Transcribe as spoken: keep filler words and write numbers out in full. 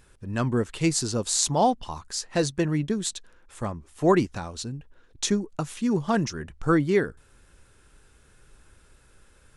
The number of cases of smallpox has been reduced from forty thousand to a few hundred per year.